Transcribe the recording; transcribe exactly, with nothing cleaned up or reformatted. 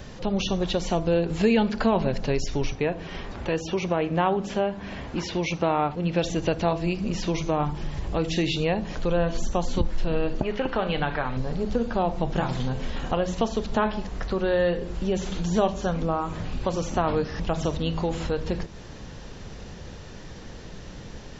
To muszą być osoby wyjątkowe w tej służbie. To jest służba i nauce, i służba uniwersytetowi, i służba ojczyźnie, które w sposób nie tylko nienaganny, nie tylko poprawny, ale w sposób taki, który jest wzorcem dla pozostałych pracowników, tych,